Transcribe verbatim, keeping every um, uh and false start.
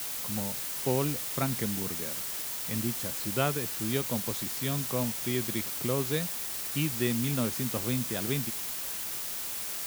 como Paul Frankenburger. En dicha ciudad estudió composición con Friedrich Klose y de mil novecientos veinte al veinticuatro